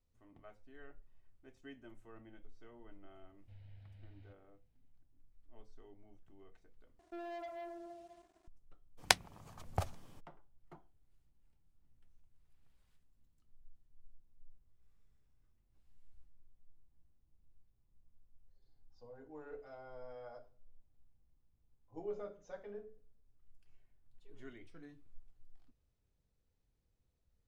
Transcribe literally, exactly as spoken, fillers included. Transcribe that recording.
from last year. Let's read them for a minute or so and um, and uh, also move to accept them. Sorry, we're. Uh, who was that seconded? Julie. Julie. Julie.